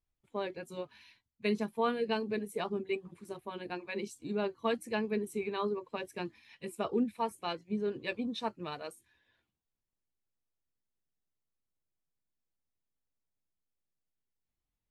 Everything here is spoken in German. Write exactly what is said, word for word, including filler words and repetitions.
folgt. Also wenn ich nach vorne gegangen bin, ist sie auch mit dem linken Fuß nach vorne gegangen. Wenn ich über Kreuz gegangen bin, ist sie genauso über Kreuz gegangen. Es war unfassbar. Wie so ein, ja, wie ein Schatten war das.